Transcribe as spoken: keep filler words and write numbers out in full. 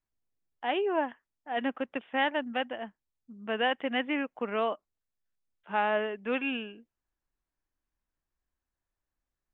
ايوه، انا كنت فعلا بادئه بدأت نادي القراء. فدول